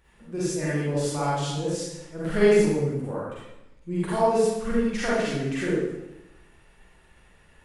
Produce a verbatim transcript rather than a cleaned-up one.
this amiable slouchness and praise the woman for it. We call this pretty treachery true.